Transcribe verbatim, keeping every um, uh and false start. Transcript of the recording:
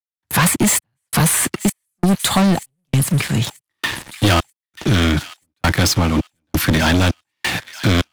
Was ist, was ist so toll an Gelsenkirchen? Ja, äh, danke erstmal und für die Einleitung. Äh,